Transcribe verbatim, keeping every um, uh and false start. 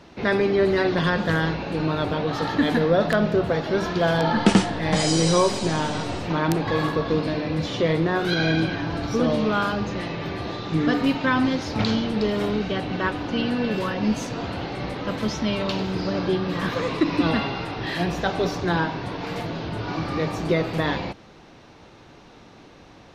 Namin yun yung lahat ha, yung mga bagong subscriber. Welcome to Precious Vlog. And we hope na marami kayong tutunan and share namin. Good so, vlogs. Hmm. But we promise we will get back to you once tapos na yung wedding na. uh, once tapos na, let's get back.